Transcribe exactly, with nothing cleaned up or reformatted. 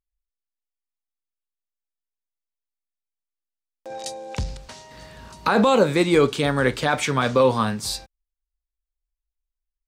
I bought a video camera to capture my bow hunts.